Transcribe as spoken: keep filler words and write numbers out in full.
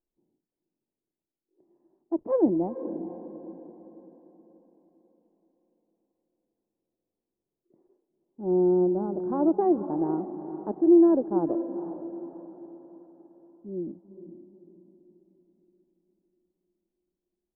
まあ、多分ね、うーん、なんだ、カードサイズかな。厚みのあるカード。うん。